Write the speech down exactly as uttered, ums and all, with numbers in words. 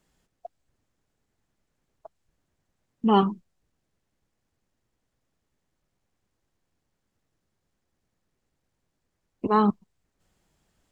Vâng. Vâng.